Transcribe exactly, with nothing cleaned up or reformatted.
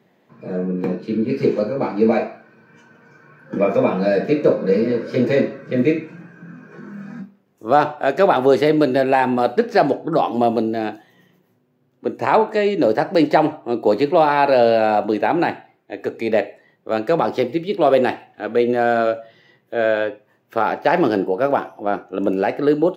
Mình xin giới thiệu với các bạn như vậy, và các bạn tiếp tục để xem thêm xem tiếp. Vâng, các bạn vừa xem mình làm tích ra một cái đoạn mà mình mình tháo cái nội thất bên trong của chiếc loa A R mười tám này, cực kỳ đẹp. Và các bạn xem tiếp chiếc loa bên này, bên uh, uh, phải trái màn hình của các bạn, và là mình lấy cái lưới mút